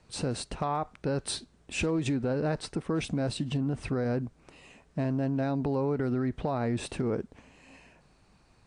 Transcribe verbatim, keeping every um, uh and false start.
It says top. That shows you that that's the first message in the thread, and then down below it are the replies to it.